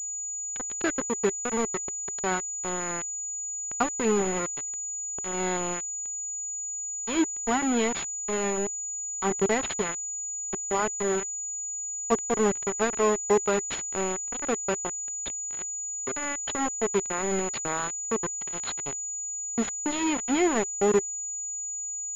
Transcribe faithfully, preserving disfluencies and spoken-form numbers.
Jej cłem jest agresja układu odpornościowego wobec niebezpieczeństw, które są odpowiedzialne za produkcję. Istnieje wiele form